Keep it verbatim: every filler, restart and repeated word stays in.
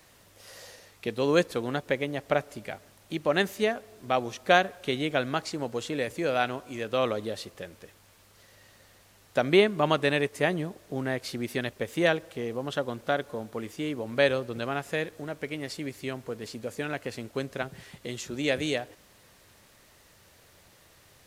Que todo esto, con unas pequeñas prácticas y ponencias, va a buscar que llegue al máximo posible de ciudadanos y de todos los allí asistentes. También vamos a tener este año una exhibición especial que vamos a contar con policía y bomberos, donde van a hacer una pequeña exhibición pues, de situaciones en las que se encuentran en su día a día.